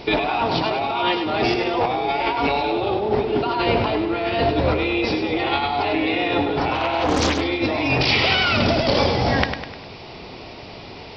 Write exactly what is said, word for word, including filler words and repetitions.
I find myself alone, like I'm rather crazy. I am.